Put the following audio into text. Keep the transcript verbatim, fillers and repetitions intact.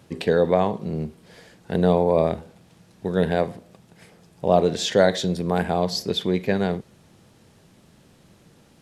care about, and I know uh, we're going to have a lot of distractions in my house this weekend. I'm